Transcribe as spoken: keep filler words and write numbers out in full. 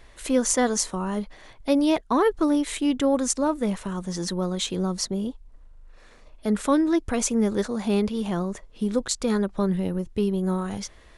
feel satisfied, and yet I believe few daughters love their fathers as well as she loves me." And fondly pressing the little hand he held, he looked down upon her with beaming eyes.